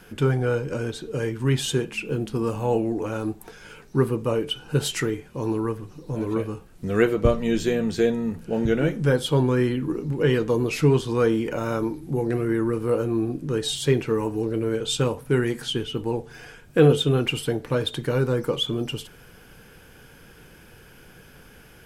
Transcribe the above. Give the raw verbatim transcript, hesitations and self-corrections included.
Doing a, a, a research into the whole um, riverboat history on the river. On okay. the river. And the riverboat museum's in Wanganui? That's on the yeah, on the shores of the um, Wanganui River in the centre of Wanganui itself. Very accessible, and it's an interesting place to go. They've got some interesting.